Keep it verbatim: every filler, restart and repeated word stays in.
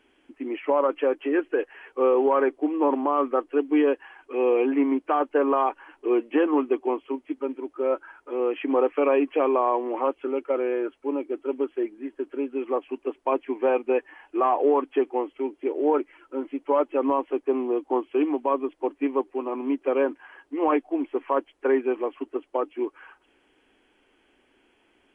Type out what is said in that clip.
Timișoara, ceea ce este uh, oarecum normal, dar trebuie uh, limitate la uh, genul de construcții, pentru că, uh, și mă refer aici la un H S L care spune că trebuie să existe treizeci la sută spațiu verde la orice construcție, ori în situația noastră când construim o bază sportivă pe un anumit teren, nu ai cum să faci treizeci la sută spațiu